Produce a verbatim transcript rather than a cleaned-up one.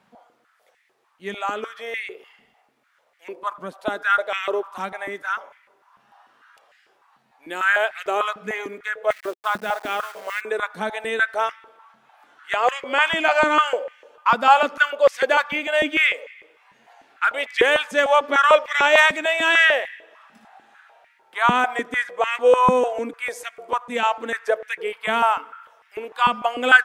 ये लालू जी, उन पर भ्रष्टाचार का आरोप था कि नहीं था? न्याय अदालत ने उनके पर भ्रष्टाचार का आरोप मान्य रखा कि नहीं रखा? ये आरोप मैं नहीं लगा रहा हूं, अदालत ने उनको सजा की कि नहीं की? अभी जेल से वो पैरोल पर आए हैं कि नहीं आए? क्या नीतीश बाबू, उनकी संपत्ति आपने जब्त की क्या? उनका बंगला